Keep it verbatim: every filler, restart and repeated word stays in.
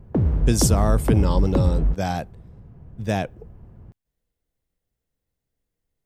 bizarre phenomena that that